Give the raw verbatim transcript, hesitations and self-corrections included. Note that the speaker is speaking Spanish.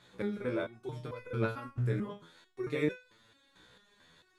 el relajo un poquito más relajante, ¿no? Porque hay